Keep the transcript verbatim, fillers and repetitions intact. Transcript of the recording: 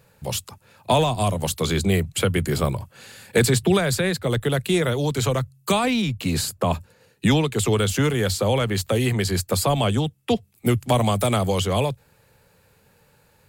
Ala-arvosta. Ala-arvosta siis, niin se piti sanoa. Että siis tulee Seiskalle kyllä kiire uutisoida kaikista julkisuuden syrjässä olevista ihmisistä sama juttu. Nyt varmaan tänään voisi jo aloittaa.